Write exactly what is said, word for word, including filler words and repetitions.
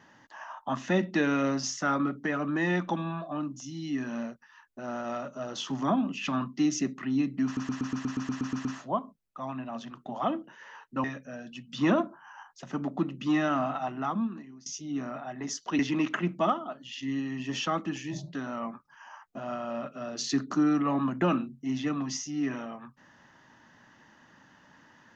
En fait, euh, ça me permet, comme on dit euh, euh, euh, souvent, chanter, c'est prier deux fois quand on est dans une chorale. Donc, euh, du bien, ça fait beaucoup de bien à l'âme et aussi euh, à l'esprit. Je n'écris pas, je, je chante juste euh, euh, euh, ce que l'on me donne. Et j'aime aussi... Euh,